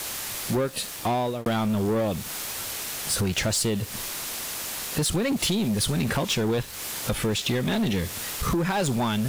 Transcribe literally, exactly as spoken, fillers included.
works all around the world. So he trusted this winning team, this winning culture with a first-year manager who has won